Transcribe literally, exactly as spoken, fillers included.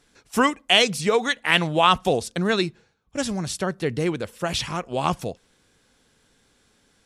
Fruit, eggs, yogurt, and waffles. And really, who doesn't want to start their day with a fresh, hot waffle?